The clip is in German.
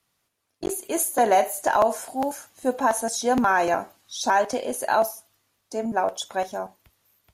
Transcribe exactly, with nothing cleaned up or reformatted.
Dies ist der letzte Aufruf für Passagier Maya, schallte es aus dem Lautsprecher.